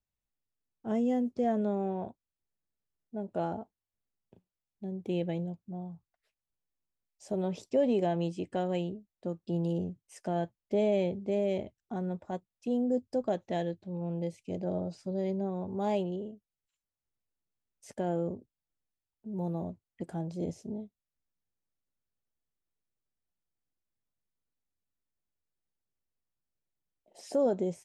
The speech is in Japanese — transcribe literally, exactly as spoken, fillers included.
アイアンってあの、なんか、なんて言えばいいのかな。その飛距離が短い時に使って、で、あの、パッティングとかってあると思うんですけど、それの前に使うものって感じですね。そうです